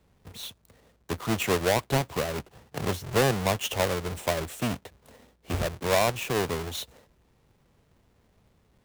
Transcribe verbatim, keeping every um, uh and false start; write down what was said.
The creature walked upright and was then much taller than five feet. He had broad shoulders